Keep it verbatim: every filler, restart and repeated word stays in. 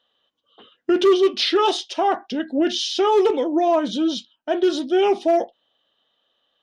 It is a chess tactic which seldom arises and is therefore